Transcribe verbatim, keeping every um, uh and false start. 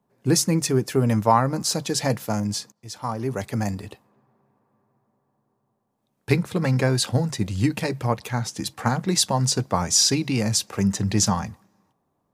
Listening to it through an environment such as headphones is highly recommended. Pink Flamingo's Haunted U K podcast is proudly sponsored by C D S Print and Design.